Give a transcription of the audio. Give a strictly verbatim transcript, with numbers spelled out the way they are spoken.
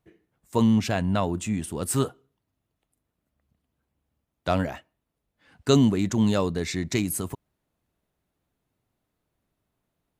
封禅闹剧所赐。当然，更为重要的是这次封